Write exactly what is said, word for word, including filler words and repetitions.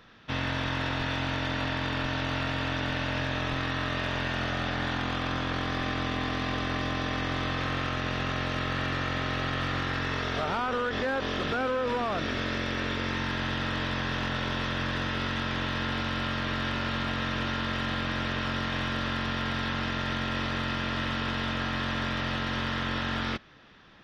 The hotter it gets, the better it runs.